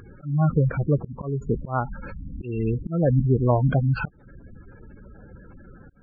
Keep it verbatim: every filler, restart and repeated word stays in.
มากเลยครับแล้วผมก็รู้สึกว่าเออเมื่อไหร่มันหยุดร้องกันครับ